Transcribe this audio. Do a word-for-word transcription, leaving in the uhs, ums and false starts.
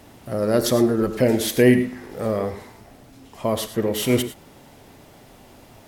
Uh, that's under the Penn State uh, hospital system.